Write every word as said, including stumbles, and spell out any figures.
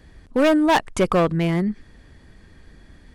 We're in luck, Dick, old man.